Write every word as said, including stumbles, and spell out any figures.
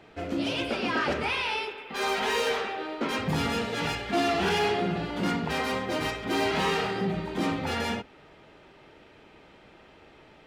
Easy, I think.